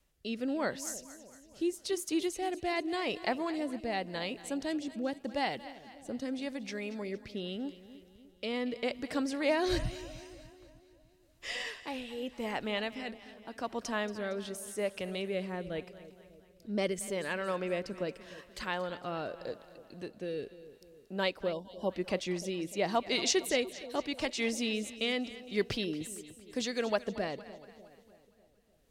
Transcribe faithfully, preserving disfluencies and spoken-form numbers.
Even worse. He's just, he just had a bad night. Everyone has a bad night. Sometimes you wet the bed. Sometimes you have a dream where you're peeing, and it becomes a reality. I hate that, man. I've had a couple times where I was just sick, and maybe I had, like, medicine. I don't know, maybe I took, like, Tylenol, uh, the, the NyQuil, help you catch your Z's. Yeah, help. It should say, help you catch your Z's and your peas, because you're going to wet the bed.